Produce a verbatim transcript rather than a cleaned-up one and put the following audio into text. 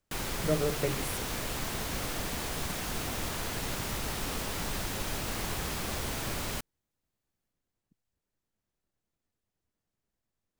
proprio bellissimo.